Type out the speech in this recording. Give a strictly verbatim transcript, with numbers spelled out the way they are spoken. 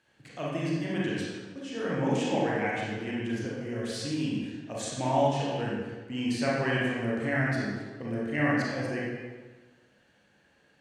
of these images. What's your emotional reaction to the images that we are seeing of small children being separated from their parents and from their parents as they